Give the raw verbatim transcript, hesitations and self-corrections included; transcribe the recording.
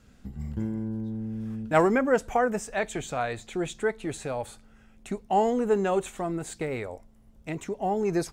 Now remember, as part of this exercise, to restrict yourselves to only the notes from the scale and to only this